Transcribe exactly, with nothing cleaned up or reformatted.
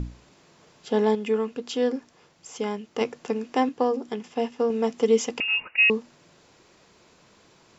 Jalan Jurong Kecil, Sian Teck Tng Temple and Fairfield Methodist Secondary School.